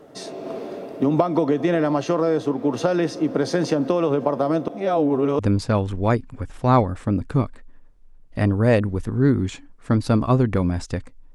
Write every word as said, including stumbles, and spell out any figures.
de un banco que tiene la mayor red de sucursales y presencia en todos los departamentos. Themselves white with flour from the cook, and red with rouge from some other domestic.